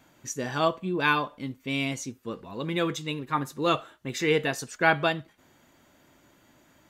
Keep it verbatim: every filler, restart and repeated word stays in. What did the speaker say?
is to help you out in fantasy football. Let me know what you think in the comments below. Make sure you hit that subscribe button.